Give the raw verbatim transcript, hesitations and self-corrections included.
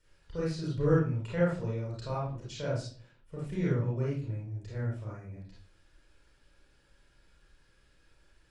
Place his burden carefully on the top of the chest for fear of awakening and terrifying it.